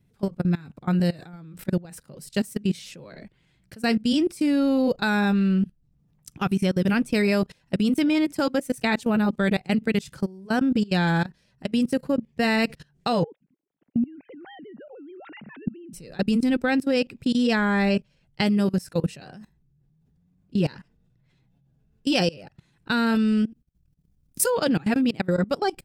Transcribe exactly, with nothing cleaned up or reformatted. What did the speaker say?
pull up a map on the um for the West Coast just to be sure, because I've been to um obviously I live in Ontario. I've been to Manitoba, Saskatchewan, Alberta, and British Columbia. I've been to Quebec. Oh, I've been to New Brunswick, P E I, and Nova Scotia. Yeah. Yeah, yeah, yeah. Um, so, uh, no, I haven't been everywhere, but, like,